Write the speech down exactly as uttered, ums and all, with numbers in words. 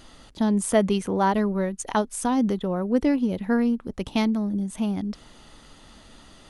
John said these latter words outside the door, whither he had hurried with the candle in his hand.